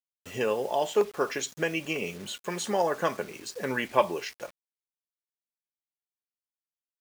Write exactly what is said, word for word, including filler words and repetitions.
Hill also purchased many games from smaller companies and republished them.